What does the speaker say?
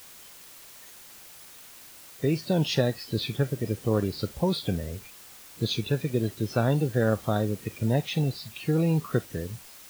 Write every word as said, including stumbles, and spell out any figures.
Based on checks the certificate authority is supposed to make, the certificate is designed to verify that the connection is securely encrypted